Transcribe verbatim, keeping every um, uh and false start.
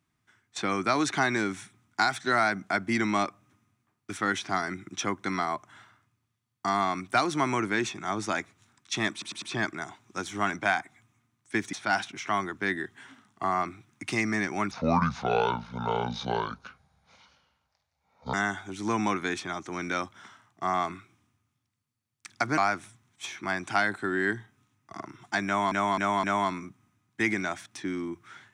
So that was kind of, after I, I beat him up the first time and choked him out, um, that was my motivation. I was like, champ, champ now. Let's run it back. fifty faster, stronger, bigger. Um, it came in at one forty-five, and I was like, eh, there's a little motivation out the window. Um, I've been five my entire career. Um, I know, I know, I know, I know I'm big enough to